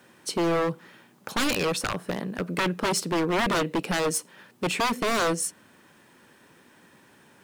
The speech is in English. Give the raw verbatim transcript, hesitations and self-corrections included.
to plant yourself in, a good place to be rooted, because the truth is,